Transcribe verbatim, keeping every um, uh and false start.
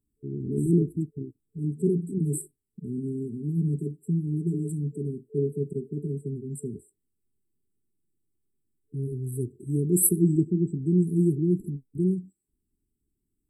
ومليانة فاكهة والكرة بتنضف، يعني مهما تكون عميدة لازم تلعب كل فترة وفترة عشان متنساش. بالظبط، هي بص أي حاجة في الدنيا، أي هواية في الدنيا